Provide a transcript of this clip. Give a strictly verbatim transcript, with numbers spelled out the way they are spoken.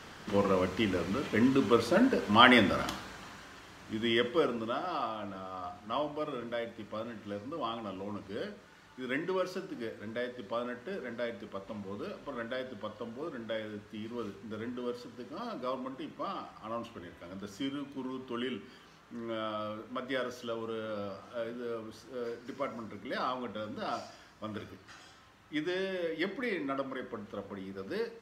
போடுற வட்டியிலேருந்து ரெண்டு பர்சன்ட் மானியம் தராங்க. இது எப்போ இருந்துன்னா நவம்பர் ரெண்டாயிரத்தி பதினெட்டுலேருந்து வாங்கின லோனுக்கு இது ரெண்டு வருஷத்துக்கு ரெண்டாயிரத்தி பதினெட்டு ரெண்டாயிரத்தி பத்தொம்போது அப்புறம் ரெண்டாயிரத்தி பத்தொம்போது ரெண்டாயிரத்தி இருபது இந்த ரெண்டு வருஷத்துக்கும் கவர்மெண்ட்டு இப்போ அனௌன்ஸ் பண்ணியிருக்காங்க. இந்த சிறு குறு தொழில் மத்திய அரசில் ஒரு இது டிபார்ட்மெண்ட் இருக்கு இல்லையா, அவங்ககிட்ட வந்து வந்திருக்கு. இது எப்படி நடைமுறைப்படுத்தப்படுகிறது?